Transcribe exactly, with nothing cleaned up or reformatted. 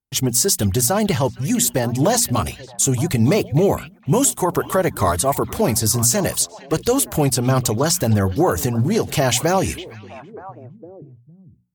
management system designed to help you spend less money so you can make more. Most corporate credit cards offer points as incentives, but those points amount to less than their worth in real cash value.